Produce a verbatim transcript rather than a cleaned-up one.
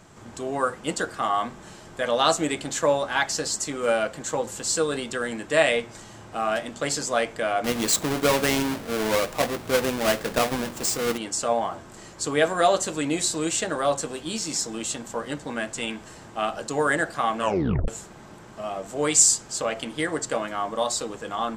door intercom that allows me to control access to a controlled facility during the day uh, in places like uh, maybe a school building or a public building like a government facility and so on. So we have a relatively new solution, a relatively easy solution for implementing uh, a door intercom with uh, voice so I can hear what's going on, but also with an on